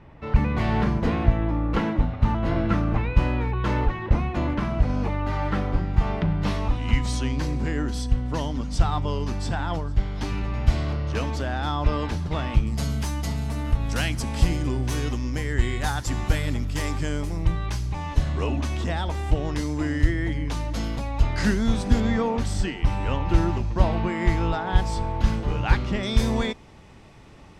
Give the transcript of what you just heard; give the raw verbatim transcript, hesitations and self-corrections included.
You've seen Paris from the top of the tower, jumped out of a plane, drank tequila with a mariachi band in Cancun, rode a California wave, cruised New York City under the Broadway lights, but I can't wait.